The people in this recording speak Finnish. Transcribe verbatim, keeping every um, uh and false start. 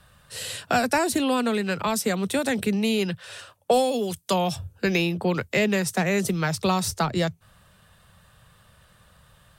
Täysin luonnollinen asia, mutta jotenkin niin outo niin kuin ennen sitä ensimmäistä lasta ja